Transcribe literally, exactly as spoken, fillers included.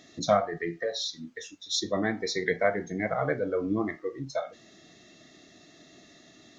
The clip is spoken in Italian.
provinciale dei tessili e successivamente segretario generale della Unione Provinciale.